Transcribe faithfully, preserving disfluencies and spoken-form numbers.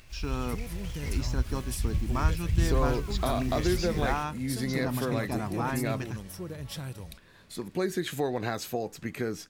οι στρατιώτες προετοιμάζονται, so, βάζουν τις καμίνες στη σειρά, σε δαμασκή καραβάνι. So the PlayStation four one has faults because